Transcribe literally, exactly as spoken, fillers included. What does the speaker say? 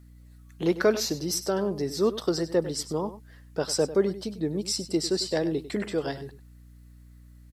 L'école se distingue des autres établissements par sa politique de mixité sociale et culturelle.